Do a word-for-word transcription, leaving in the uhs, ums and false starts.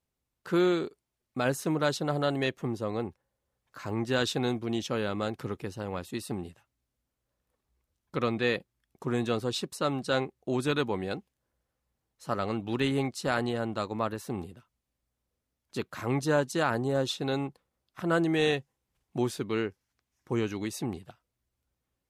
그 말씀을 하신 하나님의 품성은 강제하시는 분이셔야만 그렇게 사용할 수 있습니다. 그런데 고린도전서 십삼 장 오 절에 보면 사랑은 물에 행치 아니한다고 말했습니다. 즉 강제하지 아니하시는 하나님의 모습을 보여주고 있습니다.